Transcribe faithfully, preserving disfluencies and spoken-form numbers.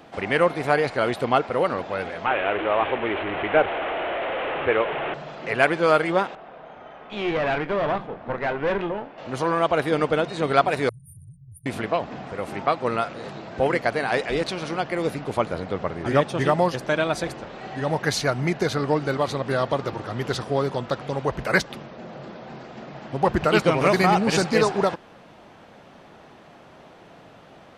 Primero Ortiz Arias, que lo ha visto mal, pero bueno, lo puede ver mal. El árbitro de abajo es muy difícil pitar. Pero el árbitro de arriba y el árbitro de abajo, porque al verlo no solo no le ha parecido no penalti, sino que le ha parecido muy flipado, pero flipado con la pobre Catena. Había hecho Osasuna creo que cinco faltas en todo el partido. Diga, hecho, digamos, esta era la sexta. Digamos que si admites el gol del Barça en la primera parte, porque admites el juego de contacto, no puedes pitar esto. No puedes pitar y esto, porque no tiene ningún sentido. Es, es... Una...